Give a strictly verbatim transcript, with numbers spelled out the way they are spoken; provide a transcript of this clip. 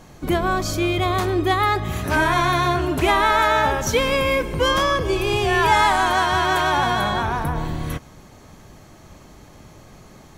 것이란 단 한 가지뿐이야.